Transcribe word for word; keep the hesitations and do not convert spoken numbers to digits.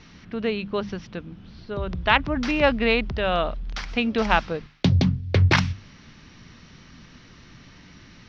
to the ecosystem. So that would be a great uh, thing to happen.